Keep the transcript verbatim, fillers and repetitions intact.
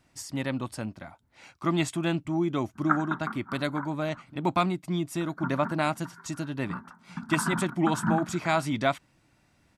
směrem do centra. Kromě studentů jdou v průvodu taky pedagogové nebo pamětníci roku devatenáct set třicet devět. Těsně před půl osmou přichází dav